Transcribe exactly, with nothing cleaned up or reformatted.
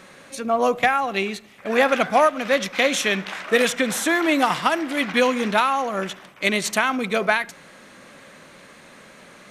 in the localities, and we have a Department of Education that is consuming one hundred billion dollars, and it's time we go back to